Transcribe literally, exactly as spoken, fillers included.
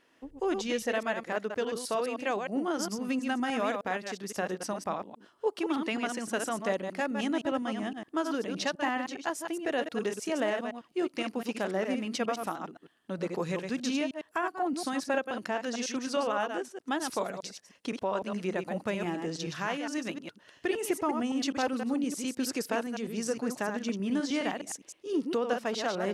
O dia será marcado pelo sol entre algumas nuvens na maior parte do estado de São Paulo, o que mantém uma sensação térmica amena pela manhã, mas durante a tarde as temperaturas se elevam e o tempo fica levemente abafado. No decorrer do dia, há condições para pancadas de chuva isoladas, mas fortes, que podem vir acompanhadas de raios e vento, principalmente para os municípios que fazem divisa com o estado de Minas Gerais e em toda a faixa leste